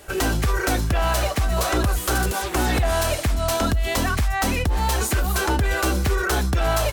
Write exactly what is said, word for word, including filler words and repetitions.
на дурака, твоя босса новая. Зацепила дурака.